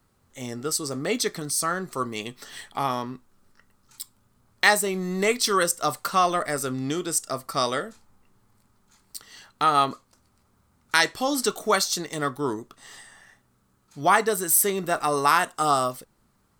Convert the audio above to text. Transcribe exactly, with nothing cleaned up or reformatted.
and this was a major concern for me, um, as a naturist of color, as a nudist of color, um, I posed a question in a group. Why does it seem that a lot of